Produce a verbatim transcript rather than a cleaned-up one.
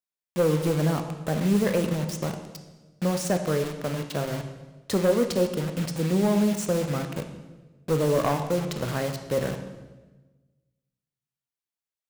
They were given up, but neither eight nor slept, nor separated from each other, till they were taken into the New Orleans slave market, where they were offered to the highest bidder.